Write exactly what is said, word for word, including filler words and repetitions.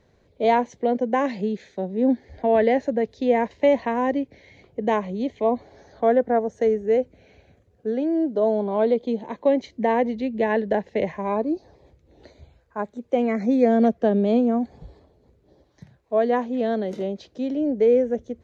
é as plantas da rifa, viu? Olha, essa daqui é a Ferrari da rifa, ó. Olha para vocês verem. Lindona. Olha aqui a quantidade de galho da Ferrari. Aqui tem a Rihanna também, ó. Olha a Rihanna, gente. Que lindeza que